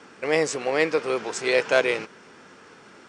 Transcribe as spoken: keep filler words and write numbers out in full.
En su momento tuve posibilidad de estar en